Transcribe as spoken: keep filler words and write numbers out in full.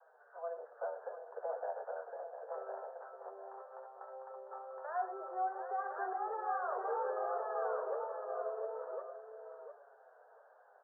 I want to be frozen today, better, frozen today, better. How are you doing, Sacramento?